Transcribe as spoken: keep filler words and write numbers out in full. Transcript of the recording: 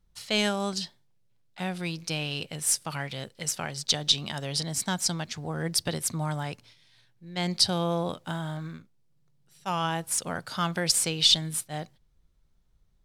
failed every day as far to as far as judging others, and it's not so much words, but it's more like mental um, thoughts or conversations that